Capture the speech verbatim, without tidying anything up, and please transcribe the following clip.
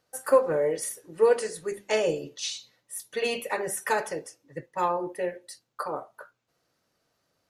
covers, rotted with age, split and scattered the powdered cork.